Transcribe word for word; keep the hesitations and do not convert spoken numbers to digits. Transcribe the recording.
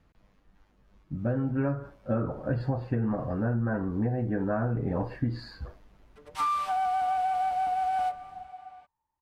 Bendl œuvre essentiellement en Allemagne méridionale et en Suisse.